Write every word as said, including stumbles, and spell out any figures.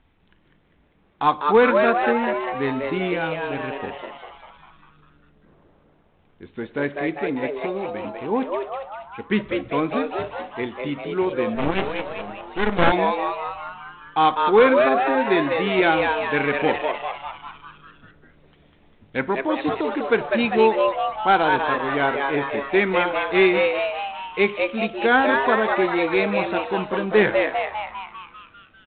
Acuérdate del día de reposo. Esto está escrito en Éxodo veintiocho. Repito, entonces, el título de nuestro sermón: Acuérdate del día de reposo. El propósito que persigo para desarrollar este tema es explicar para que lleguemos a comprender